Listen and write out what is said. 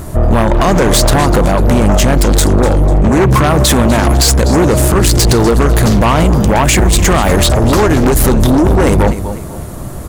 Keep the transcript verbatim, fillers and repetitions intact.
While others talk about being gentle to wool, we're proud to announce that we're the first to deliver combined washers, dryers awarded with the Blue Label.